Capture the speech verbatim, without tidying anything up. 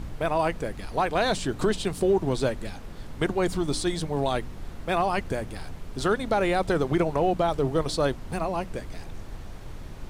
Man, I like that guy. Like last year, Christian Ford was that guy. Midway through the season, we're like, man, I like that guy. Is there anybody out there that we don't know about that we're going to say, man, I like that guy?